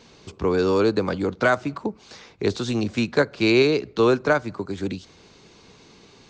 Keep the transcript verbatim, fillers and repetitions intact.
los proveedores de mayor tráfico. Esto significa que todo el tráfico que se origina